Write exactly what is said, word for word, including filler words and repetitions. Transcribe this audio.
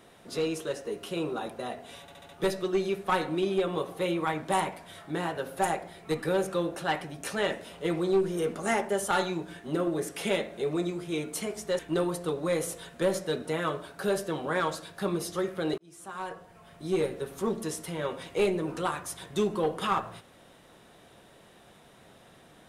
Jace, let's stay king like that. Best believe you fight me, I'ma fade right back. Matter of fact, the guns go clackety clamp. And when you hear black, that's how you know it's camp. And when you hear text, that's know it's the west. Best duck down, custom rounds coming straight from the east side. Yeah, the fruit this town, and them Glocks do go pop.